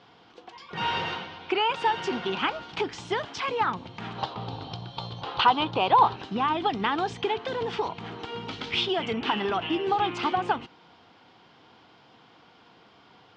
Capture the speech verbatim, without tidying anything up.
그래서 준비한 특수 촬영. 바늘 때로 얇은 나노스키를 뚫은 후 휘어진 바늘로 인모를 잡아서